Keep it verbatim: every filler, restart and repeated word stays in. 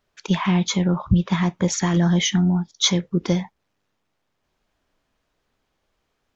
گفتی هرچه رخ میدهد به صلاح شما چه بوده؟